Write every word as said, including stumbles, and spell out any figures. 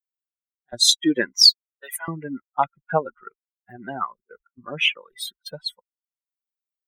As students, they found an a cappella group, and now they're commercially successful.